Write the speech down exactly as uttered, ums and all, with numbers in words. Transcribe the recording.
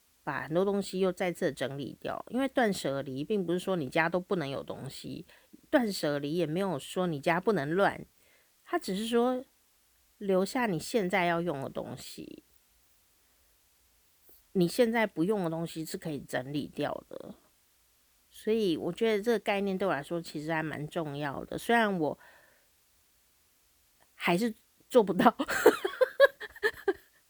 把很多东西又再次整理掉。因为断舍离并不是说你家都不能有东西，断舍离也没有说你家不能乱，它只是说留下你现在要用的东西，你现在不用的东西是可以整理掉的。所以我觉得这个概念对我来说其实还蛮重要的，虽然我还是做不到